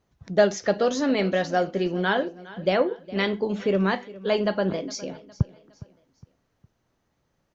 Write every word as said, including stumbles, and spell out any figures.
Dels catorze membres del tribunal, deu n'han confirmat la independència.